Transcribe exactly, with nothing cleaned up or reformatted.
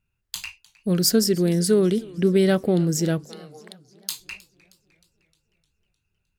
Olusozi lw'Enzooli lubeerako omuzira.